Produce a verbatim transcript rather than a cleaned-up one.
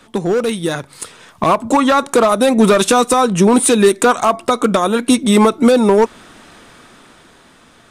तो हो रही है। आपको याद करा दें, गुज़श्ता साल जून से लेकर अब तक डॉलर की कीमत में नौ